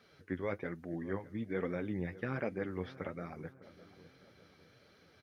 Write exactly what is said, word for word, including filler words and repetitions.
Abituati al buio, videro la linea chiara dello stradale.